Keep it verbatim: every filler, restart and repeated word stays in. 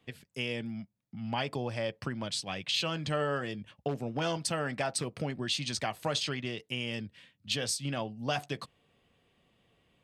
and Michael had pretty much like shunned her and overwhelmed her and got to a point where she just got frustrated and just, you know, left the